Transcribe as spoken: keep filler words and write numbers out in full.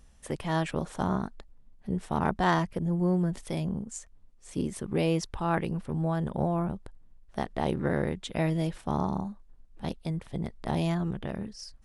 the casual thought, and far back in the womb of things sees the rays parting from one orb that diverge ere they fall by infinite diameters.